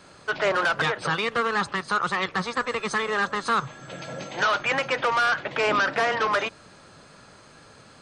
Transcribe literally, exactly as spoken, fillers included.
En un aprieto. Ya, saliendo del ascensor, o sea, el taxista tiene que salir del ascensor. No, tiene que tomar, que marcar el numerito.